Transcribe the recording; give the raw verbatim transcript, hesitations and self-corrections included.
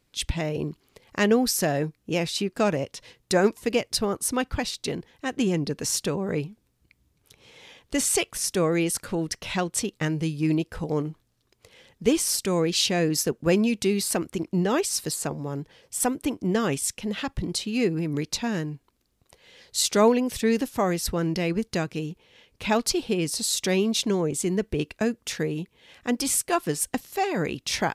pain. And also, yes, you got it, don't forget to answer my question at the end of the story. The sixth story is called Kelty and the Unicorn. This story shows that when you do something nice for someone, something nice can happen to you in return. Strolling through the forest one day with Dougie, Kelty hears a strange noise in the big oak tree and discovers a fairy trapped